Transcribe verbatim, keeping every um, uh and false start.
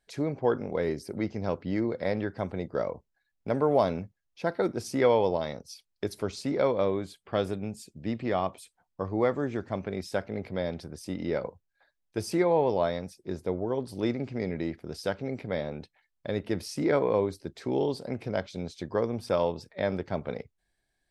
two important ways that we can help you and your company grow. Number one, check out the C O O Alliance. It's for C O Os, presidents, V P Ops, or whoever is your company's second in command to the C E O. The C O O Alliance is the world's leading community for the second in command, and it gives C O Os the tools and connections to grow themselves and the company.